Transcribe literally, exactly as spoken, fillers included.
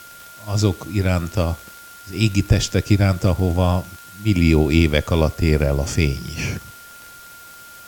azok iránt, az égi testek iránt, ahova millió évek alatt ér el a fény is.